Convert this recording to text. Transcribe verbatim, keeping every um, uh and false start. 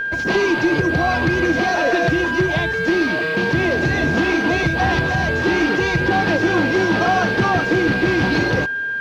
X D, do you want me to yell it? Disney X D, Disney X D, coming to you on your T V.